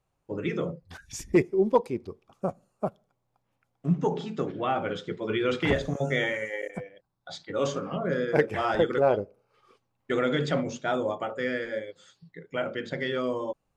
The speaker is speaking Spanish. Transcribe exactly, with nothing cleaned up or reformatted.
¿Podrido? Sí, un poquito. Un poquito, guau, pero es que podrido es que ya es como que asqueroso, ¿no? Eh, va, yo creo claro. Que, yo creo que chamuscado, aparte, claro, piensa que yo